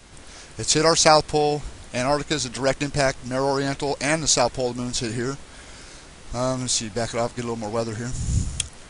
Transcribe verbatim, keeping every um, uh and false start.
It's hit our south pole. Antarctica is a direct impact. Mare Oriental and the south pole of the moon's hit here. Um, let's see, back it off, get a little more weather here.